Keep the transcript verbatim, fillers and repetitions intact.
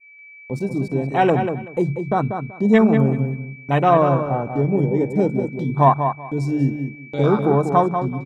我是主持人 Alan。哎，干，今天我们来到了呃节目有一个特别计划，就是德国超级